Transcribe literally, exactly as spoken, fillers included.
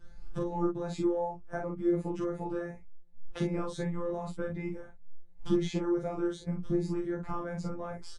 The Lord bless you all. Have a beautiful, joyful day. King El Señor Las Bendiga. Please share with others and please leave your comments and likes.